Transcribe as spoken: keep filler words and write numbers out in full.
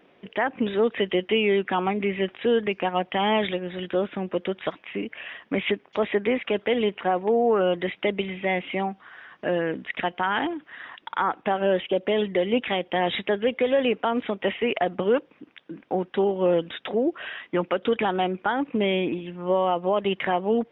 Étape, nous autres, cet été, il y a eu quand même des études, des carottages, les résultats ne sont pas tous sortis. Mais c'est de procéder à ce qu'on appelle les travaux euh, de stabilisation euh, du cratère en, par euh, ce qu'on appelle de l'écrêtage. C'est-à-dire que là, les pentes sont assez abruptes autour euh, du trou. Ils n'ont pas toutes la même pente, mais il va y avoir des travaux